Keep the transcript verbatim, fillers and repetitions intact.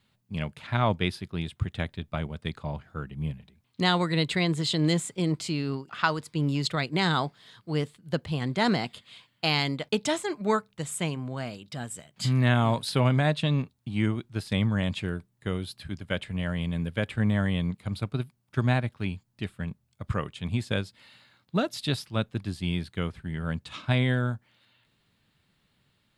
you know, cow basically is protected by what they call herd immunity. Now we're going to transition this into how it's being used right now with the pandemic. And it doesn't work the same way, does it? No. So imagine you, the same rancher, goes to the veterinarian, and the veterinarian comes up with a dramatically different approach. And he says, let's just let the disease go through your entire